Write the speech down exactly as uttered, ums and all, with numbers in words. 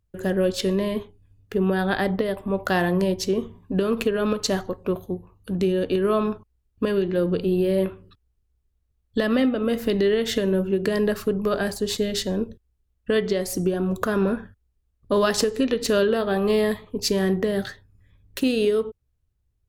ka rocone pi mwaka adek mukato angeci dong kiromo cako tuko odilo i rom me wi lobo iye. Lamemba me Federation of Uganda Football Association Rogers Byamukama owacho ki luco loka ang'eya i ceng adek ki i